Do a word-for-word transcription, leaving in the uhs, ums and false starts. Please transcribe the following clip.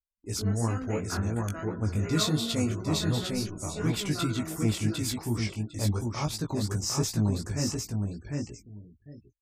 It's more important. It's more important. When conditions change, conditions change. Quick strategic thinking is crucial, and with obstacles consistently impending.